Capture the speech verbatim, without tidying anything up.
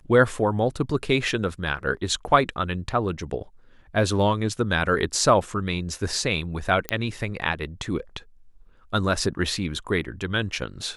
Wherefore multiplication of matter is quite unintelligible, as long as the matter itself remains the same without anything added to it, unless it receives greater dimensions.